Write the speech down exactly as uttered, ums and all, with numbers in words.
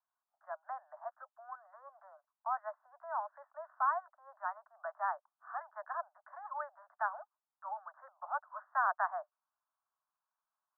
जब मैं महत्वपूर्ण लेन देन और रसीदें ऑफिस में फाइल किए जाने की बजाय हर जगह बिखरे हुए देखता हूँ तो मुझे बहुत गुस्सा आता है।